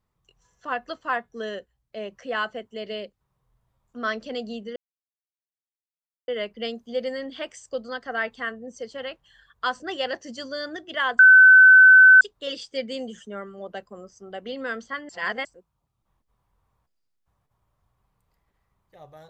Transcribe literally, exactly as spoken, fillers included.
farklı farklı e, kıyafetleri mankene giydirerek, renklerinin hex koduna kadar kendini seçerek aslında yaratıcılığını biraz geliştirdiğini düşünüyorum moda konusunda. Bilmiyorum, sen ne dersin? Ya ben